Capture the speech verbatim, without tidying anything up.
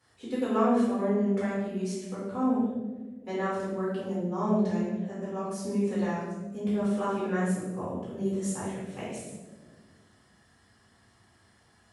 She took a long thorn and tried to use it for a comb, and after working a long time, had the lock smoothed out into a fluffy mass of gold on either side her face.